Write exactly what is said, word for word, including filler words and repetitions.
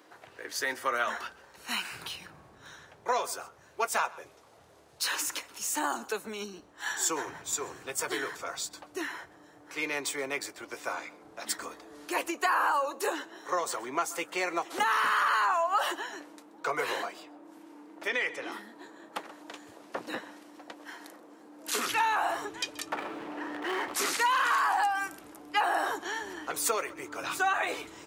They've sent for help. Thank you. Rosa, what's happened? Just get this out of me. Soon, soon. Let's have a look first. Clean entry and exit through the thigh. That's good. Get it out! Rosa, we must take care not... Now! Come vuoi. Tenetela. I'm sorry, Piccola. Sorry!